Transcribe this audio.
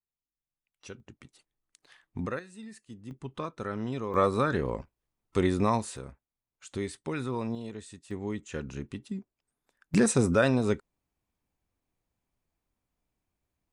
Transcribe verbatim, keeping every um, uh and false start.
чат джи пи ти. Бразильский депутат Рамиро Розарио признался, что использовал нейросетевой чат джи пи ти для создания